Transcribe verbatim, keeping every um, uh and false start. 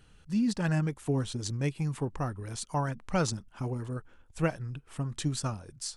These dynamic forces making for progress are at present, however, threatened from two sides.